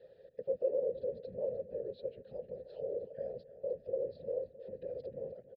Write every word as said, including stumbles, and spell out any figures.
If Othello exists to Mona, there is such a complex whole as Othello's love for Desdemona.